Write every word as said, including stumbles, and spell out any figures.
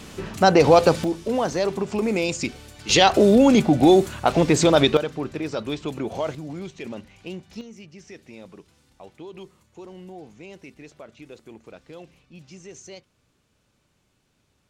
na derrota por um a zero para o Fluminense. Já o único gol aconteceu na vitória por três a dois sobre o Jorge Wilstermann em quinze de setembro. Ao todo, foram noventa e três partidas pelo Furacão e dezessete